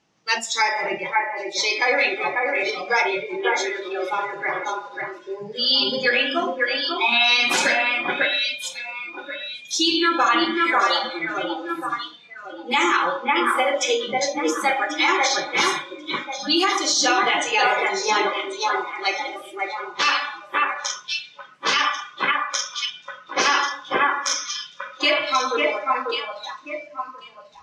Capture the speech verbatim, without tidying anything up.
Let's try that again. Shake out your ankle. Ready. Pressure your heels off the ground. Lead with your ankle, your ankle, and straight. Keep your body parallel. Now, instead of taking two separate actions, we have to shove that together in one, like this, like out, out, out, out, out, out. Get comfortable. Get comfortable.